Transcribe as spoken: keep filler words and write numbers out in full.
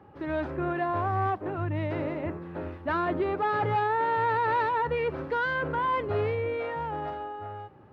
Nuestros corazones la llevaré.